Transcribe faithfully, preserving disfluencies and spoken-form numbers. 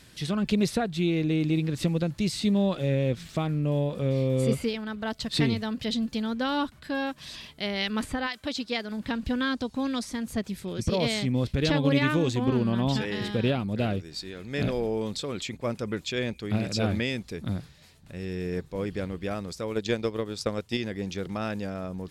Ci sono anche i messaggi, li, li ringraziamo tantissimo, eh, fanno... Eh... Sì, sì, un abbraccio a Cani sì. da un Piacentino Doc, eh, ma sarà... poi ci chiedono un campionato con o senza tifosi. Il prossimo, eh, speriamo con i tifosi con... Bruno, no? Cioè, sì, speriamo, dai. Sì, almeno eh. non so, il cinquanta per cento inizialmente. Eh, e poi piano piano, stavo leggendo proprio stamattina che in Germania